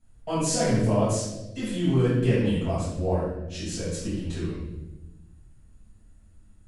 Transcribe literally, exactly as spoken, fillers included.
"On second thoughts, if you would get me a glass of water," she said, speaking to him.